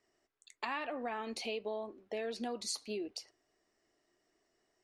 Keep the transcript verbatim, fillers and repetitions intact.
At a round table there's no dispute.